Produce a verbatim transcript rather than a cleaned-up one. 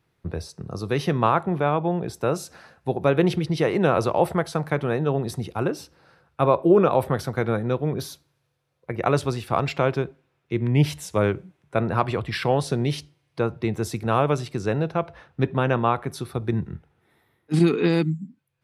am besten? Also welche Markenwerbung ist das? Wo, weil wenn ich mich nicht erinnere, also Aufmerksamkeit und Erinnerung ist nicht alles, aber ohne Aufmerksamkeit und Erinnerung ist alles, was ich veranstalte, eben nichts, weil dann habe ich auch die Chance, nicht das Signal, was ich gesendet habe, mit meiner Marke zu verbinden. Also ähm